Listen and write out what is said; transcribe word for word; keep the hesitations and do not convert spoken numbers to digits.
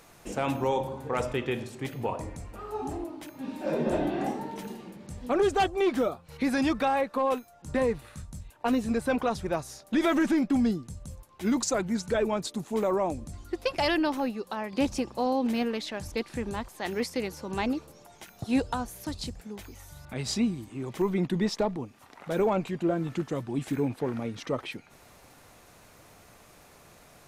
Some broke, frustrated street boy. And who's that nigger? He's a new guy called Dave, and he's in the same class with us. Leave everything to me. Looks like this guy wants to fool around. You think I don't know how you are dating all male lecturers, get free marks, and rich students for money? You are such a Louis. I see. You're proving to be stubborn. But I don't want you to land into trouble if you don't follow my instruction.